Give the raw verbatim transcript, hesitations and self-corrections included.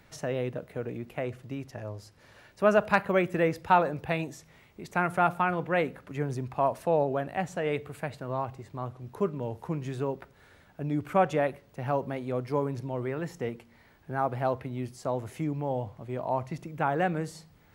S A A dot co dot U K for details. So as I pack away today's palette and paints, it's time for our final break, but join us in part four when S A A professional artist Malcolm Cudmore conjures up a new project to help make your drawings more realistic, and I'll be helping you to solve a few more of your artistic dilemmas